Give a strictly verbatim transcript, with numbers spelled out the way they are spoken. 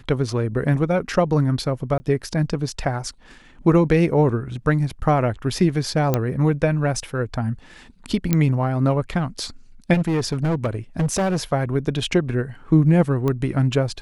of his labor, and without troubling himself about the extent of his task, would obey orders, bring his product, receive his salary, and would then rest for a time, keeping meanwhile no accounts, envious of nobody, and satisfied with the distributor, who never would be unjust